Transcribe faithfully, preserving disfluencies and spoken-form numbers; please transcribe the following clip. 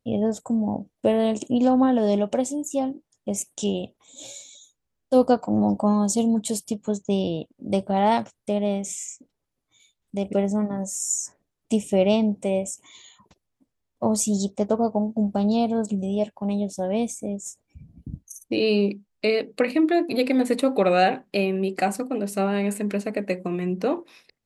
Y eso es como, pero el- y lo malo de lo presencial es que toca como conocer muchos tipos de, de caracteres, de personas diferentes, o si te toca con compañeros, lidiar con ellos a veces. Sí, eh, por ejemplo, ya que me has hecho acordar, en mi caso, cuando estaba en esta empresa que te comento,